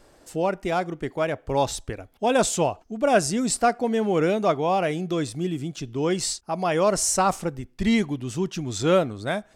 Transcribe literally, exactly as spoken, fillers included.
forte e agropecuária próspera. Olha só, o Brasil está comemorando agora em dois mil e vinte e dois a maior safra de trigo dos últimos anos, né?